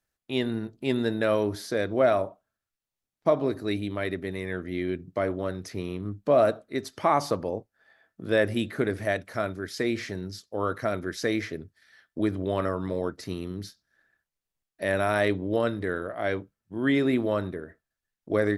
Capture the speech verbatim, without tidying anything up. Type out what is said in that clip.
in in the know said, well, publicly he might have been interviewed by one team, but it's possible that he could have had conversations or a conversation with one or more teams. And I wonder, I really wonder whether